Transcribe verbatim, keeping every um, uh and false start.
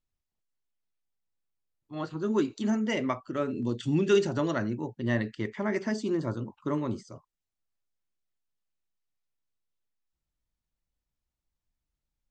어, 자전거 있긴 한데 막 그런 뭐 전문적인 자전거는 아니고 그냥 이렇게 편하게 탈 수 있는 자전거 그런 건 있어.